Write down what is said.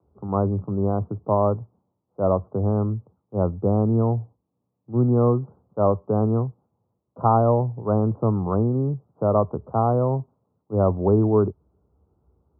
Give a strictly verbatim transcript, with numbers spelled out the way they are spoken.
from Rising from the Ashes Pod. Shout outs to him. We have Daniel Munoz. Shout outs Daniel. Kyle Ransom Rainey. Shout out to Kyle. We have Wayward